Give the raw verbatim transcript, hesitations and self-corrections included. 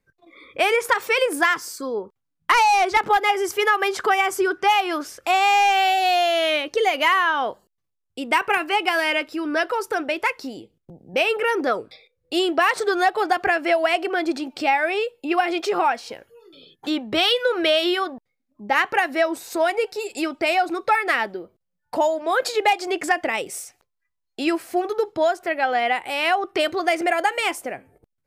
Ele está felizaço. Aê, japoneses finalmente conhecem o Tails. Êêê, que legal. E dá pra ver, galera, que o Knuckles também tá aqui. Bem grandão. E embaixo do Knuckles dá pra ver o Eggman de Jim Carrey e o Agente Rocha. E bem no meio dá pra ver o Sonic e o Tails no tornado, com um monte de badniks atrás. E o fundo do pôster, galera, é o Templo da Esmeralda Mestra.